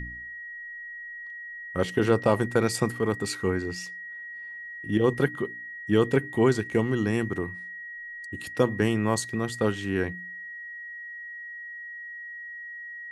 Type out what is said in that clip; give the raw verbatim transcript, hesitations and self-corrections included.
Acho que eu já estava interessado por outras coisas. E outra, co- e outra coisa que eu me lembro, e que também, nossa, que nostalgia.